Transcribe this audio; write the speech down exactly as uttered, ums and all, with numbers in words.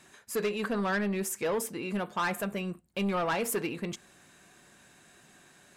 so that you can learn a new skill, so that you can apply something in your life, so that you can